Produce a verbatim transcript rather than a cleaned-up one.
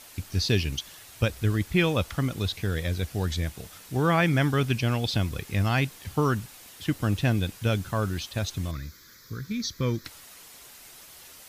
decisions. But the repeal of permitless carry, as a for example, were I a member of the General Assembly and I heard Superintendent Doug Carter's testimony where he spoke